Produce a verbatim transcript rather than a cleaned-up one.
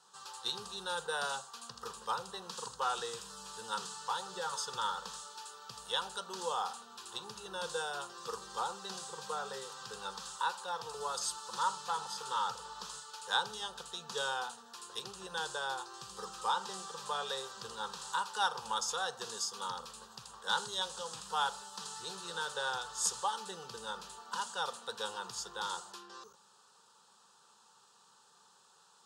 tinggi nada berbanding terbalik dengan panjang senar. Yang kedua, tinggi nada berbanding terbalik dengan akar luas penampang senar. Dan yang ketiga, tinggi nada berbanding terbalik dengan akar massa jenis senar. Dan yang keempat, tinggi nada sebanding dengan akar tegangan senar.